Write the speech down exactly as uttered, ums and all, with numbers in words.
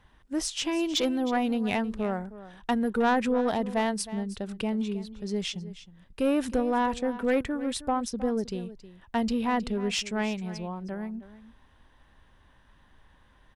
This change in the reigning emperor and the gradual advancement of Genji's position gave the latter greater responsibility, and he had to restrain his wandering.